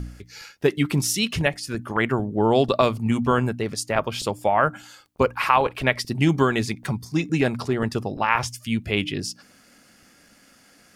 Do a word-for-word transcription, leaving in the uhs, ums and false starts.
that you can see connects to the greater world of New Bern that they've established so far, but how it connects to New Bern is completely unclear until the last few pages.